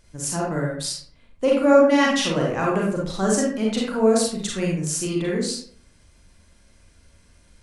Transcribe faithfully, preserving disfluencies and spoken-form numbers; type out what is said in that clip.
the suburbs. They grow naturally out of the pleasant intercourse between the cedars,